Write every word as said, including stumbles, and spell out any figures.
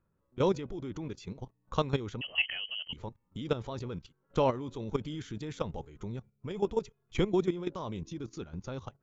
了解部队中的情况，看看有什么地方。一旦发现问题，赵尔如总会第一时间上报给中央。没过多久，全国就因为大面积的自然灾害